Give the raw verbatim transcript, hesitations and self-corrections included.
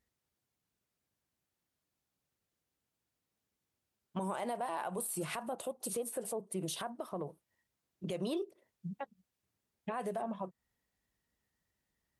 ما هو انا بقى بصي، حابه تحطي فلفل حطي، مش حابه خلاص. جميل. بعد بقى ما احط.